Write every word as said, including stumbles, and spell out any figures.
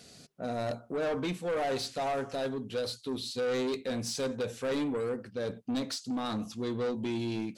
Uh, well, before I start, I would just to say and set the framework that next month we will be